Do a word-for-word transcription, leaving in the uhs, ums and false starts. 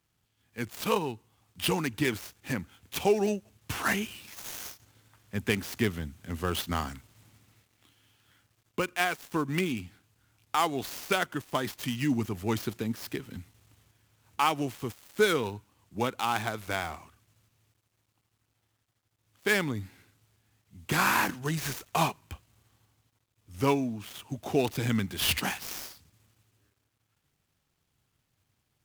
And so Jonah gives him total praise and thanksgiving in verse nine. But as for me, I will sacrifice to you with a voice of thanksgiving. I will fulfill what I have vowed. Family, God raises up those who call to him in distress.